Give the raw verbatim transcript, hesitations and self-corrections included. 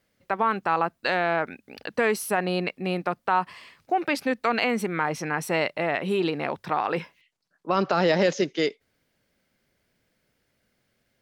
Vantaalla ö, töissä, niin, niin tota, kumpis nyt on ensimmäisenä se ö, hiilineutraali? Vantaa ja Helsinki